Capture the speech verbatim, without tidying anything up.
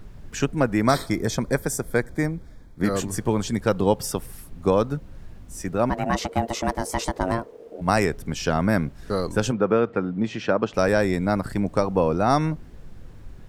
פשוט מדהימה, כי יש שם אפס אפקטים, והיא פשוט סיפור שנקרא Drops of God, סדרה מדהימה שכם אתה שומע את הנושא שאתה אומר. מאיית, משעמם. זה שמדברת על מישהי שאבא שלה היה היינן הכי מוכר בעולם,